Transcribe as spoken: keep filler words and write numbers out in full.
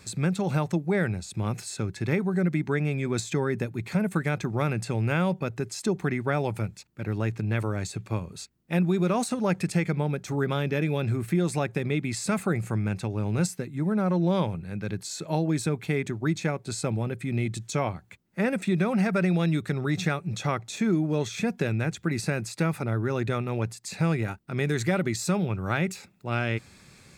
It's Mental Health Awareness Month, so today we're going to be bringing you a story that we kind of forgot to run until now, but that's still pretty relevant. Better late than never, I suppose. And we would also like to take a moment to remind anyone who feels like they may be suffering from mental illness that you are not alone and that it's always okay to reach out to someone if you need to talk. And if you don't have anyone you can reach out and talk to, well, shit then, that's pretty sad stuff and I really don't know what to tell you. I mean, there's got to be someone, right? Like...